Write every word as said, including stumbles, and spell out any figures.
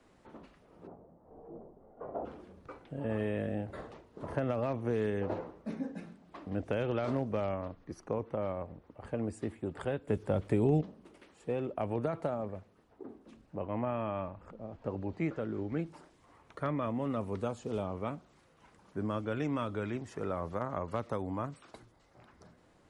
לכן הרב מתאר לנו בפסקאות החל מסעיף י"ח את התיאור של עבודת האהבה. ברמה התרבותית, הלאומית, כמה המון עבודה של אהבה, במעגלים מעגלים של אהבה, אהבת האומה,